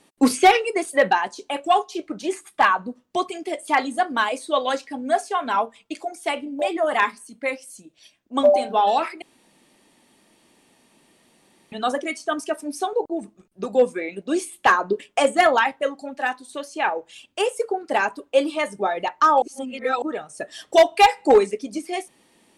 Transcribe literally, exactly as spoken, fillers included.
O cerne desse debate é qual tipo de Estado potencializa mais sua lógica nacional e consegue melhorar-se per si, mantendo a ordem. Nós acreditamos que a função do, do governo, do Estado, é zelar pelo contrato social. Esse contrato, ele resguarda a ordem e a segurança. Qualquer coisa que diz respeito